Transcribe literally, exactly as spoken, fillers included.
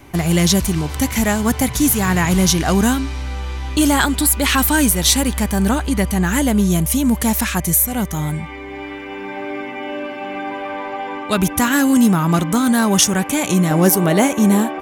العلاجات المبتكرة والتركيز على علاج الأورام، إلى أن تصبح فايزر شركة رائدة عالمياً في مكافحة السرطان. وبالتعاون مع مرضانا وشركائنا وزملائنا